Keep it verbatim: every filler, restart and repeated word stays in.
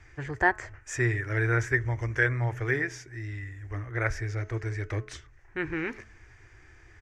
resultat? Sí, la veritat estic molt content, molt feliç i bueno, gràcies a totes i a tots. Uh-huh.